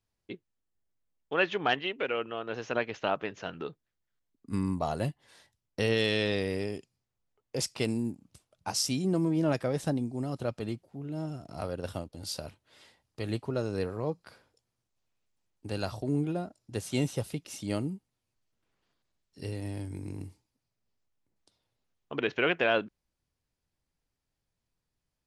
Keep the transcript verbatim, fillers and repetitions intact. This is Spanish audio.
Sí. Una es Jumanji, pero no, no es esa la que estaba pensando. Mm, Vale. Eh, es que n- así no me viene a la cabeza ninguna otra película. A ver, déjame pensar. Película de The Rock, de la jungla, de ciencia ficción. em, Hombre, espero que te la...